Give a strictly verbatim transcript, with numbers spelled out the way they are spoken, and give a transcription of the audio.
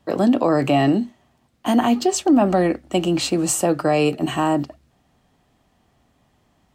Portland, Oregon. And I just remember thinking she was so great and had